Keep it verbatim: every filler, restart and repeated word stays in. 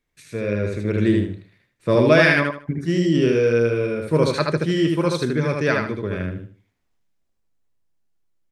في في برلين. فوالله يعني هو في آه، فرص، حتى في فرص في البي تي عندكم يعني.